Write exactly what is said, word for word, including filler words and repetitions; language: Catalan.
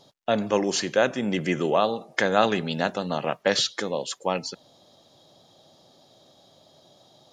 En velocitat individual quedà eliminat en la repesca dels quarts de final.